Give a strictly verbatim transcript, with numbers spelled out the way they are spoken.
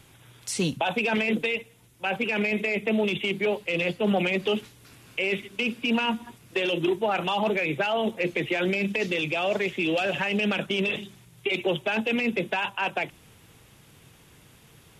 Sí. Básicamente, básicamente este municipio en estos momentos es víctima de los grupos armados organizados, especialmente del Gado Residual Jaime Martínez, que constantemente está atacando